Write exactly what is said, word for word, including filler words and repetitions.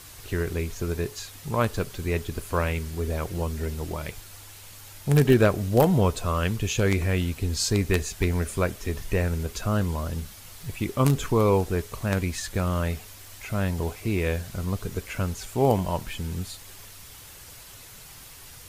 accurately so that it's right up to the edge of the frame without wandering away. I'm going to do that one more time to show you how you can see this being reflected down in the timeline. If you untwirl the cloudy sky triangle here and look at the transform options,